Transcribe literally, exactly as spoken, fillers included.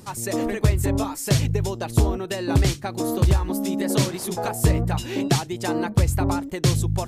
frequenze basse, devo dar suono della Mecca, custodiamo sti tesori su cassetta. Da dieci anni a questa parte do supporto